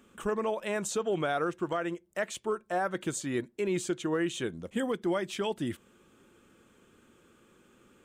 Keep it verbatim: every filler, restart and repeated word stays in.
criminal and civil matters, providing expert advocacy in any situation. Here with Dwight Schulte.